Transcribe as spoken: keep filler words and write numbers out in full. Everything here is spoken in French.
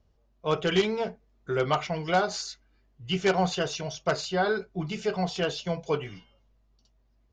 Hotelling, le marchand de glace, différenciation spatiale ou différenciation produit.